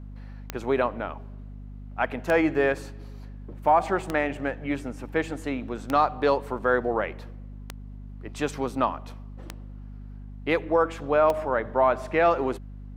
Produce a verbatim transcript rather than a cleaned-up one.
because we don't know. I can tell you this, phosphorus management used in sufficiency was not built for variable rate. It just was not. It works well for a broad scale. It was